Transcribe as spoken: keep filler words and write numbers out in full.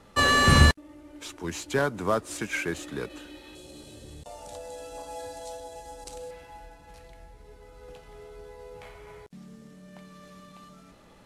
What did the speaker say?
Спустя двадцать шесть лет.